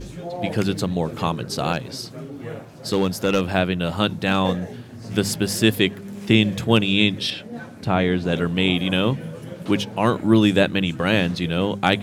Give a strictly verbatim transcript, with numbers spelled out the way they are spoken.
because it's a more common size. So instead of having to hunt down the specific thin twenty inch tires that are made, you know, which aren't really that many brands, you know, I